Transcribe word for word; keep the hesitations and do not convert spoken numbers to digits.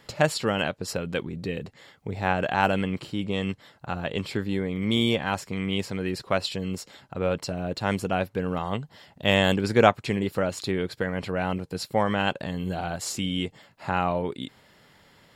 test run episode that we did. We had Adam and Keegan uh, interviewing me, asking me some of these questions about uh, times that I've been wrong. And it was a good opportunity for us to experiment around with this format and uh, see how...